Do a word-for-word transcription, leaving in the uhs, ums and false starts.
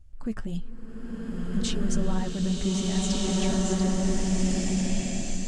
quickly, and she was alive with enthusiastic interest.